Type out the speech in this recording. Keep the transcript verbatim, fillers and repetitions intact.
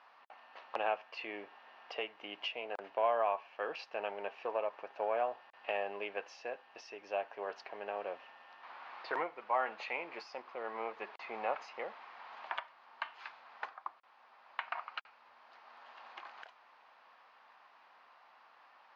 I'm going to have to take the chain and bar off first, and I'm going to fill it up with oil and leave it sit to see exactly where it's coming out of. To remove the bar and chain, just simply remove the two nuts here.